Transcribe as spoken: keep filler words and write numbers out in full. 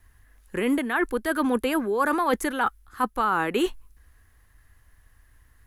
ரெண்டு நாள் புத்தக மூட்டைய ஓரமா வச்சிரலாம். அப்பாடி.